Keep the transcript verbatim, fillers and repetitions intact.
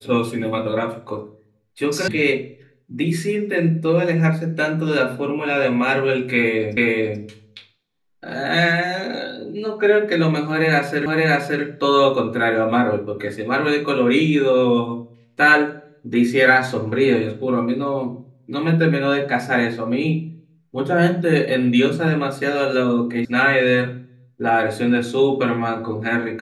cinematográficos. Yo creo Sí. que D C intentó alejarse tanto de la fórmula de Marvel que, que, eh, no creo que lo mejor era hacer, mejor era hacer todo lo contrario a Marvel, porque si Marvel es colorido, tal, D C era sombrío y oscuro. A mí no, no me terminó de casar eso. A mí, mucha gente endiosa demasiado lo que Snyder, la versión de Superman con Henry